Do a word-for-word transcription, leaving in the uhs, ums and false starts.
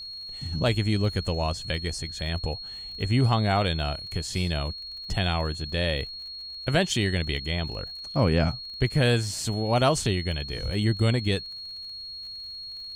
Mm-hmm. Like if you look at the Las Vegas example, if you hung out in a casino ten hours a day, eventually you're going to be a gambler. Oh, yeah. Because what else are you going to do? You're going to get